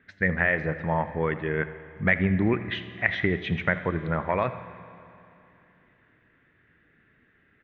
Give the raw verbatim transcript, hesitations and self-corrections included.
extrém helyzet van, hogy megindul, és esélyt sincs megfordítani a halat,